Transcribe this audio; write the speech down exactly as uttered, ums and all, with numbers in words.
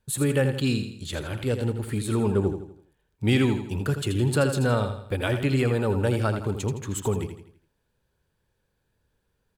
వేయడానికి ఎలాంటి అదనపు ఫీజులు ఉండవు. మీరు ఇంకా చెల్లించాల్సిన పెనాల్టీలు ఏమైనా ఉన్నాయా అని కొంచెం చూసుకోండి.